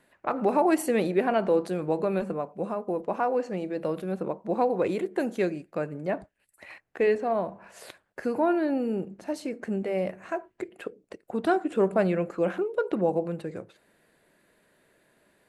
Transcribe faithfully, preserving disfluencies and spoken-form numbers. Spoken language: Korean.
막 뭐 하고 있으면 입에 하나 넣어주면 먹으면서 막 뭐 하고 뭐 하고 있으면 입에 넣어주면서 막 뭐 하고 막 이랬던 기억이 있거든요. 그래서 그거는 사실 근데 학교 조- 고등학교 졸업한 이후로 그걸 한 번도 먹어본 적이 없어요.